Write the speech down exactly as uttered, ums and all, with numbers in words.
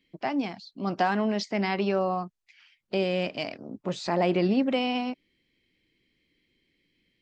montañas, montaban un escenario eh, eh, pues al aire libre.